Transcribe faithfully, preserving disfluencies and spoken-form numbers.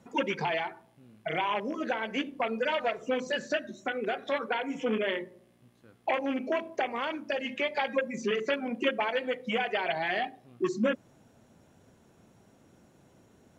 को दिखाया। राहुल गांधी पंद्रह वर्षों से सिर्फ संघर्ष और गाली सुन रहे हैं और उनको तमाम तरीके का जो विश्लेषण उनके बारे में किया जा रहा है उसमें